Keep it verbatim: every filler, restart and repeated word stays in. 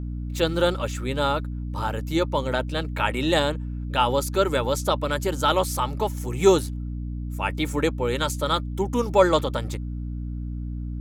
चंद्रन अश्विनाक भारतीय पंगडांतल्यान काडिल्ल्यान गावस्कर वेवस्थापनाचेर जालो सामको फुर्योज. फाटीं फुडें पळयनासतना तुटून पडलो तो तांचे